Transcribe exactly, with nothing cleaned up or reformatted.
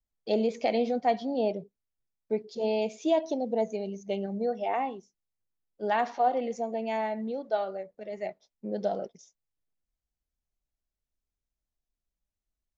Eles querem juntar dinheiro, porque se aqui no Brasil eles ganham mil reais, lá fora eles vão ganhar mil dólares, por exemplo, mil dólares.